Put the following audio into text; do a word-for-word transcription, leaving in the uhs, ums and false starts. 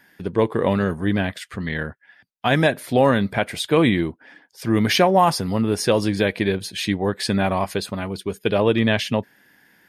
the broker owner of Remax Premier. I met Florin Patrascoiu through Michelle Lawson, one of the sales executives. She works in that office when I was with Fidelity National.